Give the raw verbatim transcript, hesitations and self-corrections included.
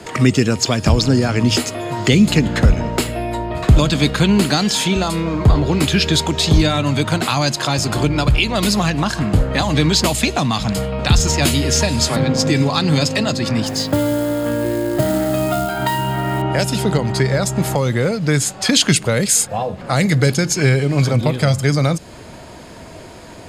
Mitte der zweitausender Jahre nicht denken können. Leute, wir können ganz viel am, am runden Tisch diskutieren und wir können Arbeitskreise gründen, aber irgendwann müssen wir halt machen. Ja, und wir müssen auch Fehler machen. Das ist ja die Essenz, weil wenn du es dir nur anhörst, ändert sich nichts. Herzlich willkommen zur ersten Folge des Tischgesprächs, wow. eingebettet äh, in unseren Podcast Resonanz.